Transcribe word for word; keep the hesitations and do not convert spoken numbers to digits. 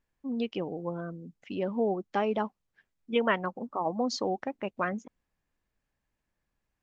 như kiểu ờ, phía Hồ Tây đâu, nhưng mà nó cũng có một số các cái quán